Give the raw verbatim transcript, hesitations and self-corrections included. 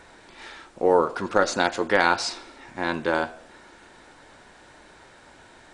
or compressed natural gas, and uh,